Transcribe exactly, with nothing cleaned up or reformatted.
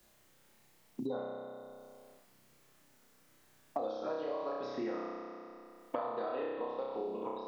خلاص اجي اخذك بالسيارة بعدي عليك واخذك وبنروح